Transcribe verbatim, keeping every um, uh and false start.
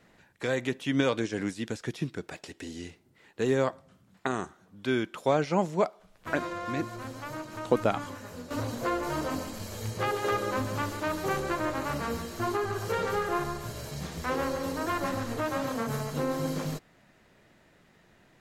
Greg, tu meurs de jalousie parce que tu ne peux pas te les payer. D'ailleurs, un, deux, trois, j'envoie... Mais... Trop tard.